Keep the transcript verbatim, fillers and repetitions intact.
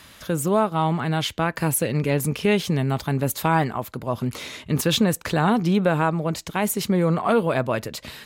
Tresorraum einer Sparkasse in Gelsenkirchen in Nordrhein-Westfalen aufgebrochen. Inzwischen ist klar, Diebe haben rund dreißig Millionen Euro erbeutet.